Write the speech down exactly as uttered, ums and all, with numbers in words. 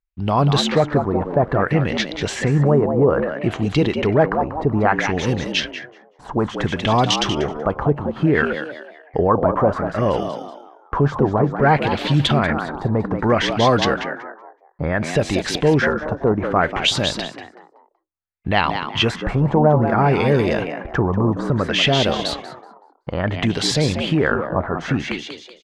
non-destructively affect our image the same way it would if we did it directly to the actual image. Switch to the Dodge tool by clicking here, or by pressing O. Push the right bracket a few times to make the brush larger, and set the exposure to thirty-five percent. Now, just paint around the eye area to remove some of the shadows, and do the same here on her cheek.